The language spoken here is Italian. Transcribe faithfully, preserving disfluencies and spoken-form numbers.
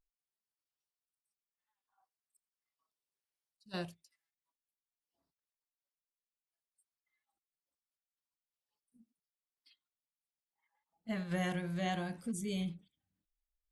certo. È vero, è vero, è così.